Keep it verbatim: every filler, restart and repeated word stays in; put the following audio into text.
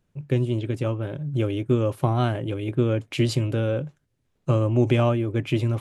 根据你这个脚本有一个方案，有一个执行的呃目标，有个执行的